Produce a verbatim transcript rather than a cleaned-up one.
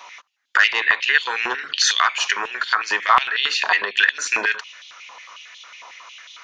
Bei den Erklärungen zur Abstimmung haben Sie wahrlich eine glänzende